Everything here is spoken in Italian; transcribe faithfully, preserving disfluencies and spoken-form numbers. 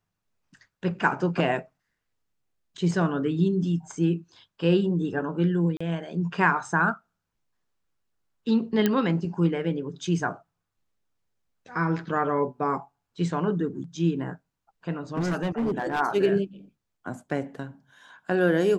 Peccato che ci sono degli indizi che indicano che lui era in casa in- nel momento in cui lei veniva uccisa. Altra roba, ci sono due cugine che non sono state mai Aspetta, dice che indagate. ne- Aspetta. Allora, io